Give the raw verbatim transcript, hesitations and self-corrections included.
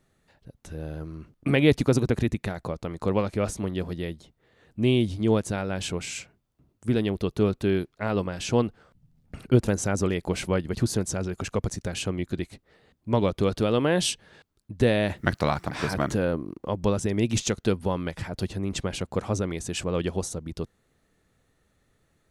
Tehát, um, megértjük azokat a kritikákat, amikor valaki azt mondja, hogy egy négy-nyolc állásos villanyautó töltő állomáson ötven százalékos vagy, vagy huszonöt százalékos kapacitással működik maga a töltőállomás, de megtaláltam közben. Hát abból azért mégiscsak több van, meg hát hogyha nincs más, akkor hazamész és valahogy a hosszabbított